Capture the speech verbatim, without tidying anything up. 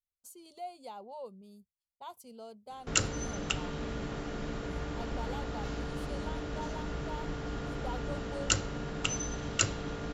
sí ilé ìyàwó mi láti lọ dáná ní ọ̀la. Àgbàlagbà kì í ṣe láńgbá láńgbá, ìgbà gbogbo